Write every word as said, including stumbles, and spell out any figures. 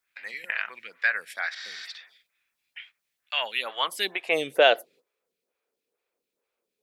And they are yeah. a little bit better fast-paced. Oh, yeah, once they became fast